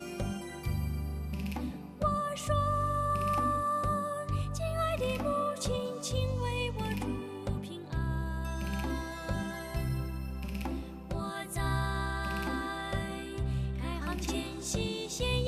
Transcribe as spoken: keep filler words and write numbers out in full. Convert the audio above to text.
我说，亲爱的母亲，请为我祝平安。我在开航前夕。